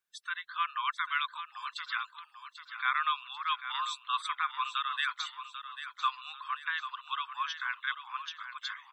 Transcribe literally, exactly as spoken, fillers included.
ତାରିଖ ନଅଟା ବେଳକୁ ପହଞ୍ଚି ଯାଆନ୍ତୁ, କାରଣ ମୋର ବସ୍ ଦଶଟା ପନ୍ଦରରେ ଅଛି, ତ ମୁଁ ଘଣ୍ଟାଏ ପୂର୍ବରୁ ବସ୍ ଷ୍ଟାଣ୍ଡରେ ପହଞ୍ଚିବାକୁ ଚାହେଁ।